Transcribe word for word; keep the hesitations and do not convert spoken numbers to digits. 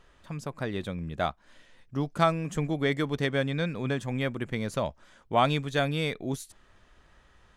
참석할 예정입니다. 루캉 중국 외교부 대변인은 오늘 정례 브리핑에서 왕이 부장이 오스